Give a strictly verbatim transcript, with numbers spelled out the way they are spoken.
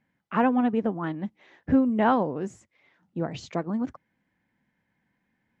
I don't want to be the one who knows you are struggling with